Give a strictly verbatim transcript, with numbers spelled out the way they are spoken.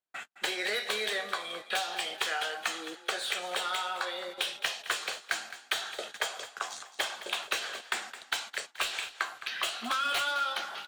धीरे धीरे मीठा मीठा गीत सुनावे। मारा